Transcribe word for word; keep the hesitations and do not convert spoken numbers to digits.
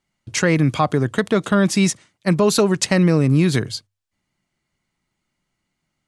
trade in popular cryptocurrencies, and boasts over ten million users.